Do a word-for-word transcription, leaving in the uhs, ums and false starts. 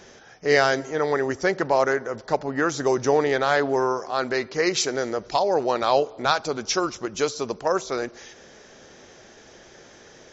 And, you know, when we think about it, a couple of years ago, Joni and I were on vacation and the power went out, not to the church, but just to the parsonage.